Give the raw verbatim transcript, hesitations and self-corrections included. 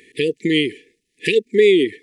Help me! Help me!